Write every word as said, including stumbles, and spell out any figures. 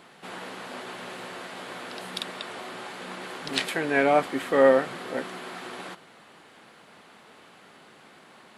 Let me turn that off before our